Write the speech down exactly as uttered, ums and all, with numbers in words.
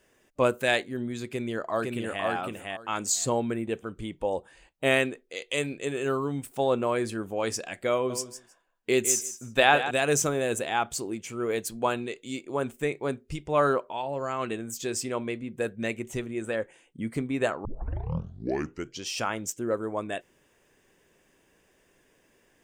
but that your music and your art and your art can have on so many different people. And in, in, in a room full of noise, your voice echoes. It's, it's that, that that is something that is absolutely true. It's when when th- when people are all around and it's just, you know, maybe that negativity is there. You can be that light that just shines through everyone. That